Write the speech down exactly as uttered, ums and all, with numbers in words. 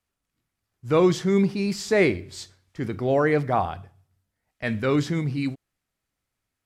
those whom he saves to the glory of God, and those whom he